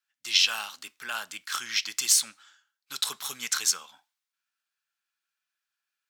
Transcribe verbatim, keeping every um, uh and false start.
Des jarres, des plats, des cruches, des tessons, notre premier trésor.